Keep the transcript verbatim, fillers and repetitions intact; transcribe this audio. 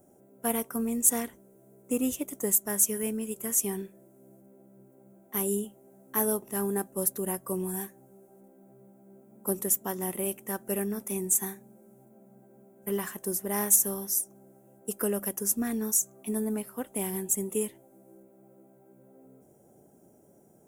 Para comenzar, dirígete a tu espacio de meditación. Ahí, adopta una postura cómoda, con tu espalda recta pero no tensa. Relaja tus brazos y coloca tus manos en donde mejor te hagan sentir.